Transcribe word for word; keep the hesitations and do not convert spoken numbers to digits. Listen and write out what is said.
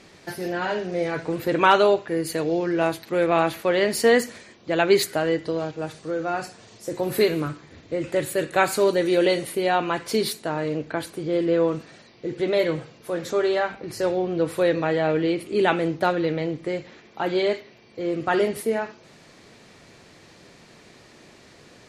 Nacional me ha confirmado que según las pruebas forenses y a la vista de todas las pruebas se confirma el tercer caso de violencia machista en Castilla y León. El primero fue en Soria, el segundo fue en Valladolid y lamentablemente ayer en Palencia.